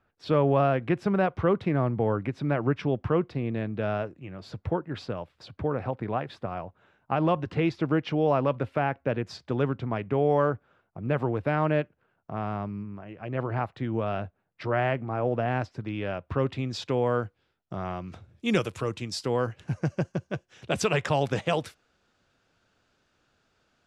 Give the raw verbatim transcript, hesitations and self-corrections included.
So uh, get some of that protein on board, get some of that ritual protein, and, uh, you know, support yourself, support a healthy lifestyle. I love the taste of Ritual. I love the fact that it's delivered to my door. I'm never without it. Um, I, I never have to uh, drag my old ass to the uh, protein store. Um, you know, the protein store. That's what I call the health